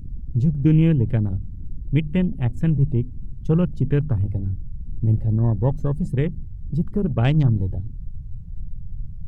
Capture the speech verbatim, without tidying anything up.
ᱡᱩᱜᱽ ᱫᱩᱱᱤᱭᱟᱹ ᱞᱮᱠᱟᱱᱟᱜ ᱢᱤᱫᱴᱮᱱ ᱮᱠᱥᱮᱱ ᱵᱷᱤᱛᱤᱠ ᱪᱚᱞᱚᱛ ᱪᱤᱛᱟᱹᱨ ᱛᱟᱦᱮᱸ ᱠᱟᱱᱟ, ᱢᱮᱱᱠᱷᱟᱱ ᱱᱚᱣᱟ ᱵᱚᱠᱥ ᱚᱯᱷᱤᱥ ᱨᱮ ᱡᱤᱛᱠᱟᱹᱨ ᱵᱟᱭ ᱧᱟᱢ ᱞᱮᱫᱟ।